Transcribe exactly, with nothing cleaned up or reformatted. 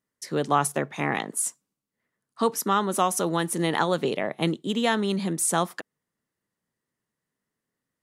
who had lost their parents. Hope's mom was also once in an elevator, and Idi Amin himself got